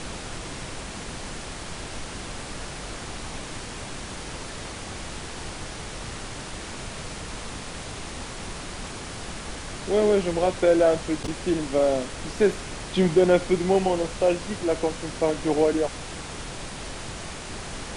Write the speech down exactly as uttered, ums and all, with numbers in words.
Ouais, ouais, je me rappelle un peu du film. euh, Tu sais, tu me donnes un peu de moments nostalgiques là quand tu me parles du Roi Lion.